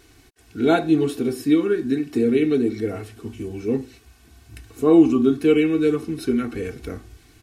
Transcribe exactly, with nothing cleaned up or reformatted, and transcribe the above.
La dimostrazione del teorema del grafico chiuso fa uso del teorema della funzione aperta.